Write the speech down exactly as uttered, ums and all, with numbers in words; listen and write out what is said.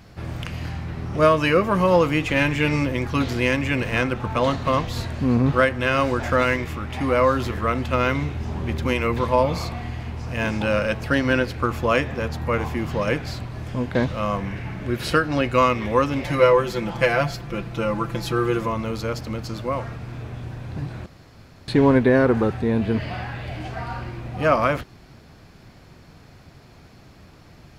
Well, the overhaul of each engine includes the engine and the propellant pumps. Mm-hmm. Right now we're trying for two hours of runtime between overhauls, and uh, at three minutes per flight, that's quite a few flights. Okay. Um, we've certainly gone more than two hours in the past, but uh, we're conservative on those estimates as well. So you wanted to add about the engine? Yeah, I've